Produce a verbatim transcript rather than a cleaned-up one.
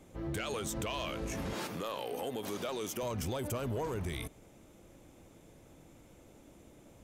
Dallas Dodge, now home of the Dallas Dodge Lifetime Warranty.